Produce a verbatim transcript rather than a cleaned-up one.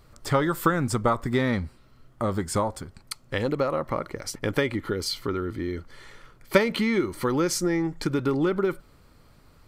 Tell your friends about the game of Exalted. And about our podcast. And thank you, Chris, for the review. Thank you for listening to the Deliberative